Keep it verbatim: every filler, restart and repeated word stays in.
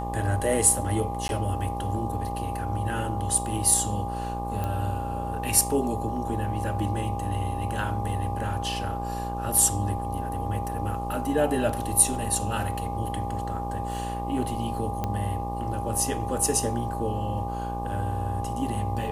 per la testa, ma io diciamo la metto ovunque perché camminando spesso eh, espongo comunque inevitabilmente le, le gambe e le braccia al sole, quindi la devo mettere. Ma al di là della protezione solare, che è molto importante, io ti dico, come una qualsiasi, un qualsiasi amico eh, ti direbbe,